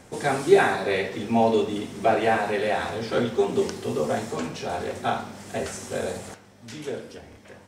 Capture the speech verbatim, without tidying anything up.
cambiare il modo di variare le aree, cioè il condotto dovrà incominciare a essere divergente.